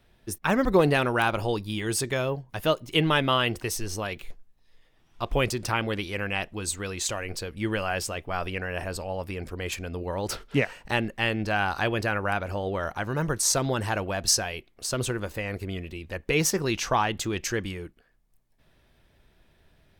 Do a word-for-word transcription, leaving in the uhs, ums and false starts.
I remember going down a rabbit hole years ago. I felt in my mind this is like a point in time where the internet was really starting to, you realize like, wow, the internet has all of the information in the world. Yeah. And and uh, I went down a rabbit hole where I remembered someone had a website, some sort of a fan community that basically tried to attribute